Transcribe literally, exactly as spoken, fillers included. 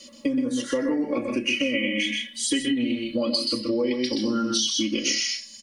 In the struggle of the change, Signy wants the boy to learn Swedish.